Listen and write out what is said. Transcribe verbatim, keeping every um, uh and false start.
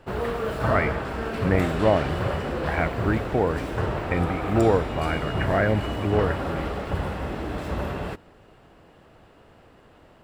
Christ may run or have free course and be glorified or triumph gloriously